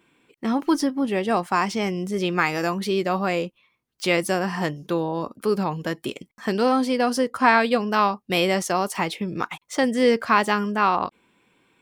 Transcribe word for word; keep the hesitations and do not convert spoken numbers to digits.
然后不知不觉就有发现自己买个东西都会抉择了很多不同的点，很多东西都是快要用到没的时候才去买，甚至夸张到